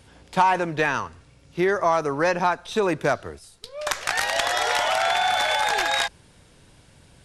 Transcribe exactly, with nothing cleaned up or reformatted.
tie them down. Here are the Red Hot Chili Peppers.